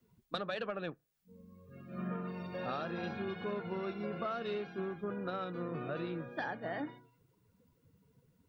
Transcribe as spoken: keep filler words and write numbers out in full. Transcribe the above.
మనం బయటపడలేము. ఆరేసుకోబోయి బారేసుకున్నాను హరి. సాగర్,